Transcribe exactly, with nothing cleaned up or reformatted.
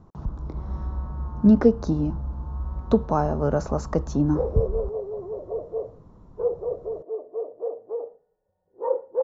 никакие тупая выросла скотина